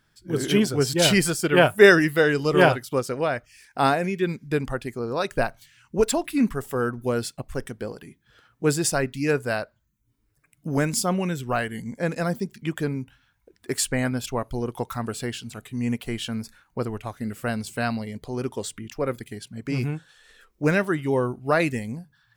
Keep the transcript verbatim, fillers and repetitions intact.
was Jesus, was yeah. Jesus in a yeah. very, very literal yeah. and explicit way. Uh, and he didn't didn't particularly like that. What Tolkien preferred was applicability, was this idea that when someone is writing, and, and I think that you can expand this to our political conversations, our communications, whether we're talking to friends, family, and political speech, whatever the case may be. Mm-hmm. Whenever you're writing,